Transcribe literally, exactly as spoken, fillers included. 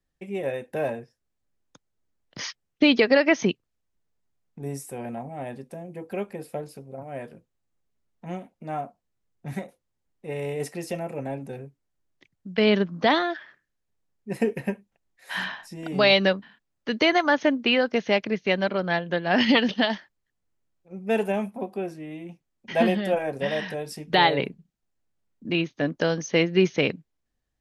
Seguida de todas. Sí, yo creo que sí. Listo, bueno, vamos a ver. Yo, también- yo creo que es falso, pero vamos a ver. Mm, no. Eh, es Cristiano Ronaldo. ¿Verdad? Sí, Bueno, t- tiene más sentido que sea Cristiano Ronaldo, la verdad. verdad, un poco, sí. Dale tú a ver, dale tú a ver si Dale, pego. listo. Entonces dice.